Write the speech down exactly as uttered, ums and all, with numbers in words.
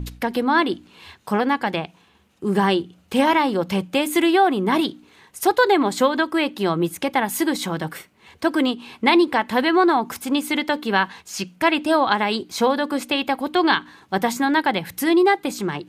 きっかけもあり、コロナ禍でうがい、手洗いを徹底するようになり、外でも消毒液を見つけたらすぐ消毒。特に何か食べ物を口にするときはしっかり手を洗い消毒していたことが私の中で普通になってしまい、